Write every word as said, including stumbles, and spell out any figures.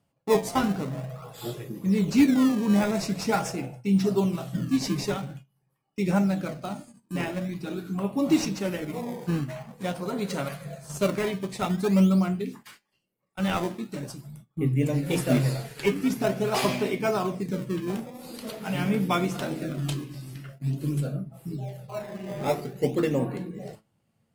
प्रोत्साहन करणं, म्हणजे जी मूळ गुन्ह्याला शिक्षा असेल तीनशे दोन ला ती शिक्षा तिघांना करता न्यायालयाने विचारलं तुम्हाला कोणती शिक्षा द्यावी याचा विचार आहे. सरकारी पक्ष आमचं म्हणणं मांडेल आणि आरोपी त्याचे एकतीस तारखेला फक्त एकाच आरोपी तर्फे देऊ आणि आम्ही बावीस तारखेला तुमचा आज कपडे नव्हते